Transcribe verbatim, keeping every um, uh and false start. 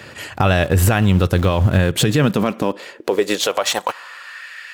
Ale zanim do tego przejdziemy, to warto powiedzieć, że właśnie